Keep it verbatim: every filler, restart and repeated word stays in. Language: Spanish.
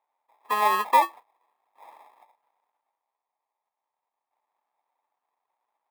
¿Qué me dices?